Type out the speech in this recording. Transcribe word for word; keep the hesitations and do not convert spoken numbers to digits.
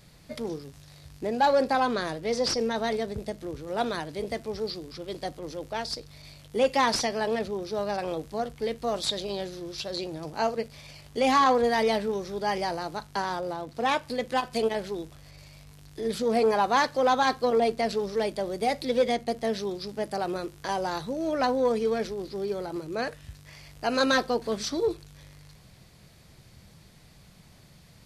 Pluso. Me'n vau a la mar, vesa se ma vaglia vente pluso, la mar, vente pluso giuso, vente pluso case, le case glan a giuso, glan al porc, le porse sin a giuso, sin a aure, le aure dagli a giuso, dagli al prat, le prat henga giù, su henga la vaco, la vaco leita giuso, leita vedet, le vede peta giuso, peta la alla hu, la hu io a giuso, io la mamma, la mamma coco su,